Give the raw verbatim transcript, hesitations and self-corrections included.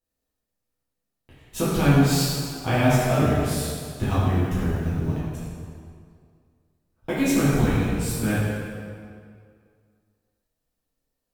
Sometimes I ask others to help me return to the light. I guess my point is that